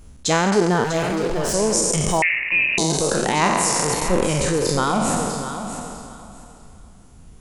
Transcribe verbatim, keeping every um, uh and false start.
John would not let the whistles and Paul the axe was put into his mouth.